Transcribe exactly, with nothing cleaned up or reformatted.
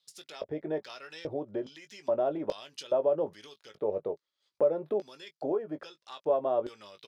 ટ્રાફિકને કારણે હું દિલ્હીથી મનાલી વાહન ચલાવવાનો વિરોધ કરતો હતો, પરંતુ મને કોઈ વિકલ્પ આપવામાં આવ્યો ન હતો.